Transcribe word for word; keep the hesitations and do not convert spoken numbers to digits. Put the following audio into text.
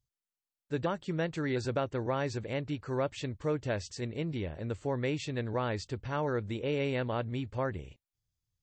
The documentary is about the rise of anti-corruption protests in India and the formation and rise to power of the Aam Aadmi Party.